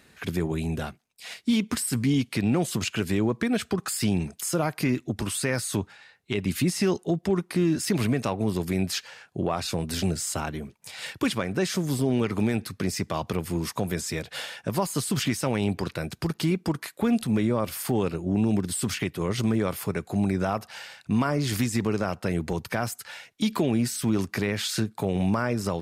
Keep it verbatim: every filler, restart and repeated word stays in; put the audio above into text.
escreveu ainda. E percebi que não subscreveu apenas porque sim. Será que o processo é difícil ou porque simplesmente alguns ouvintes o acham desnecessário? Pois bem, deixo-vos um argumento principal para vos convencer. A vossa subscrição é importante. Porquê? Porque quanto maior for o número de subscritores, maior for a comunidade, mais visibilidade tem o podcast e com isso ele cresce com mais